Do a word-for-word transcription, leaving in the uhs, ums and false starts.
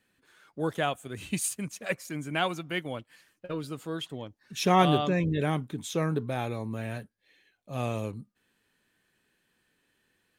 work out for the Houston Texans, and that was a big one. That was the first one. Sean, um, the thing that I'm concerned about on that, uh,